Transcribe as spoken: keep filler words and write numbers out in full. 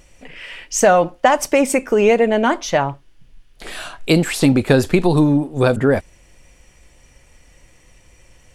So that's basically it in a nutshell. Interesting, because people who have drift